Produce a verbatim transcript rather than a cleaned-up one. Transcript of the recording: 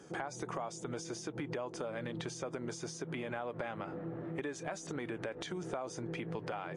passed across the Mississippi Delta and into southern Mississippi and Alabama. It is estimated that two thousand people died.